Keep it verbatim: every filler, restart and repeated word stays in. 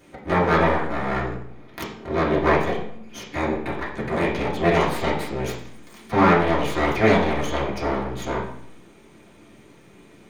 And the Corinthians were all sent, and there's four on the other side, three on the other side of John, so